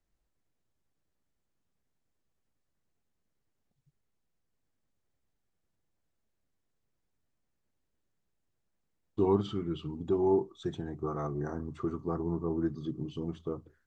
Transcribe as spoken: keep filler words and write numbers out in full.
Doğru söylüyorsun. Bir de o seçenek var abi. Yani çocuklar bunu kabul edecek mi? Sonuçta